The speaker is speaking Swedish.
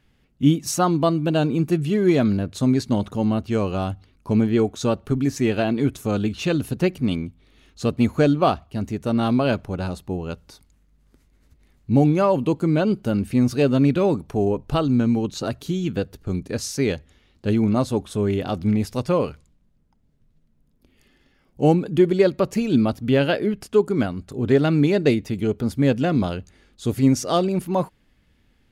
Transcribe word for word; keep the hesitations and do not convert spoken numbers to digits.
I samband med den intervju i ämnet som vi snart kommer att göra kommer vi också att publicera en utförlig källförteckning så att ni själva kan titta närmare på det här spåret. Många av dokumenten finns redan idag på palmemordsarkivet punkt se där Jonas också är administratör. Om du vill hjälpa till med att begära ut dokument och dela med dig till gruppens medlemmar så finns all information